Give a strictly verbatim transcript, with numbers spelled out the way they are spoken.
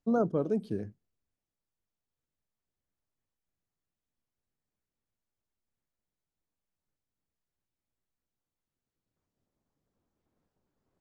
Ne yapardın ki?